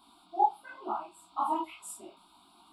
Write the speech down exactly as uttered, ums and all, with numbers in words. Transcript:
All film lights are fantastic.